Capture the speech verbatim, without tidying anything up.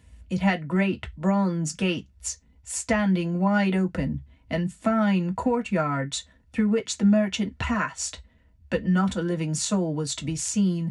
It had great bronze gates, standing wide open, and fine courtyards through which the merchant passed, but not a living soul was to be seen.